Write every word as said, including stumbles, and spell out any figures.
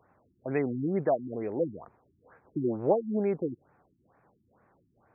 and they need that money to live on. So what you need to